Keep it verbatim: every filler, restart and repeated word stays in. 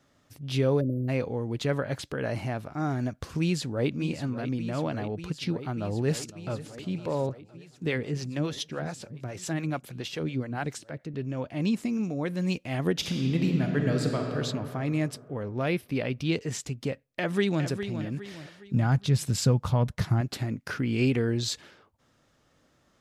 Joe and I, or whichever expert I have on, please write me and let me know, and I will put you on the list of people. There is no stress. By signing up for the show, you are not expected to know anything more than the average community member knows about personal finance or life. The idea is to get everyone's opinion, not just the so-called content creators